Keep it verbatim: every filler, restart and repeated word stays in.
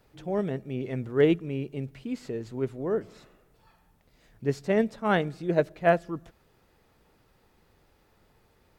torment me and break me in pieces with words. This ten times you have cast reproach